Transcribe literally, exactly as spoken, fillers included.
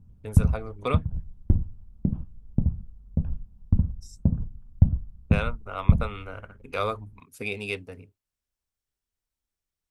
ينزل حجز الكرة. فعلا عامة جوابك فاجئني جدا يعني.